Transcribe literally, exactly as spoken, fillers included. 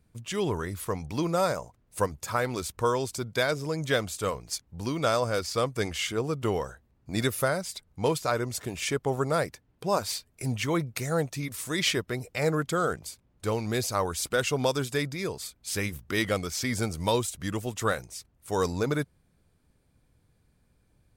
Jewelry from Blue Nile. From timeless pearls to dazzling gemstones, Blue Nile has something she'll adore. Need it fast? Most items can ship overnight. Plus, enjoy guaranteed free shipping and returns. Don't miss our special Mother's Day deals. Save big on the season's most beautiful trends. For a limited